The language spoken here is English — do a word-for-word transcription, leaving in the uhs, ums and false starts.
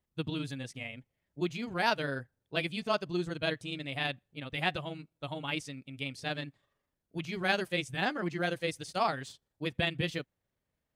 the Blues in this game. Would you rather, like, if you thought the Blues were the better team and they had, you know, they had the home the home ice in, in Game Seven, would you rather face them or would you rather face the Stars with Ben Bishop